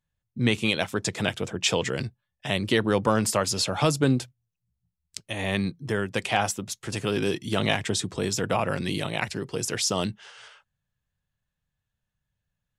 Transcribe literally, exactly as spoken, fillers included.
making an effort to connect with her children. And Gabriel Byrne stars as her husband. And they're the cast, particularly the young actress who plays their daughter and the young actor who plays their son.